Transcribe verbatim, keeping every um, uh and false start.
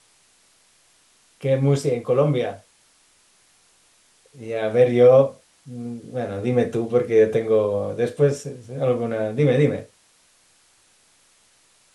¿Qué música en Colombia? Y a ver, yo, mm, bueno, dime tú porque yo tengo después eh, alguna, dime, dime.